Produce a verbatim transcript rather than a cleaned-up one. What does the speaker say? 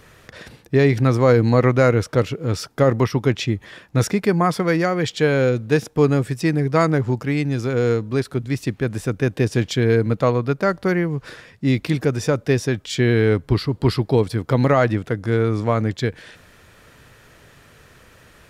Я їх називаю мародери, скарбошукачі. Наскільки масове явище, десь по неофіційних даних в Україні близько двісті п'ятдесят тисяч металодетекторів і кількадесят тисяч пошуковців, камрадів так званих. Чи